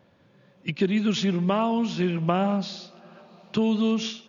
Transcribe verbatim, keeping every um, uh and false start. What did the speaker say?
E queridos irmãos e irmãs, todos